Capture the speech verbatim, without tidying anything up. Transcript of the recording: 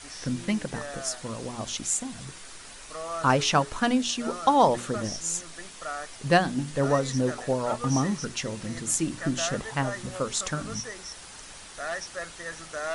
Then think about this for a while, she said. I shall punish you all for this. Then there was no quarrel among her children to see who should have the first turn.